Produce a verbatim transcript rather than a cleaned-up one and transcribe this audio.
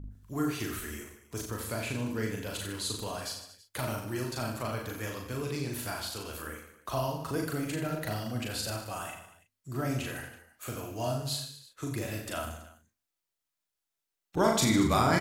We're here for you with professional-grade industrial supplies. Count on real-time product availability and fast delivery. Call, click Grainger dot com, or just stop by. Grainger, for the ones who get it done. Brought to you by